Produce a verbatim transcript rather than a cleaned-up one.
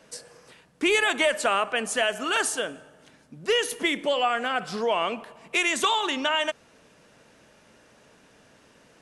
Peter gets up and says, listen, these people are not drunk. It is only nine